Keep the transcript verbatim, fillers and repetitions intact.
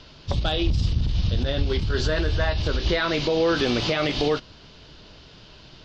space, and then we presented that to the county board, and the county board